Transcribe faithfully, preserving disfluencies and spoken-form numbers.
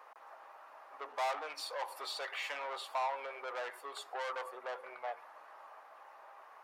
The balance of the section was found in the rifle squad of eleven men.